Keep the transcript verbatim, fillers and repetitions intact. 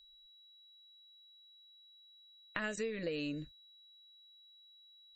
Azulene,